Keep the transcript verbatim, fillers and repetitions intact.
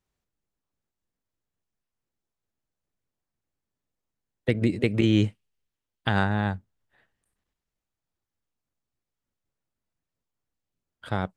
เด็กดีเด็กดีอ่าครับ